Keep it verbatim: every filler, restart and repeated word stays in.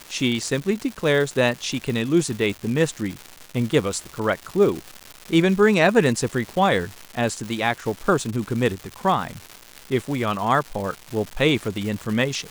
She simply declares that she can elucidate the mystery and give us the correct clue, even bring evidence if required as to the actual person who committed the crime, if we on our part will pay for the information.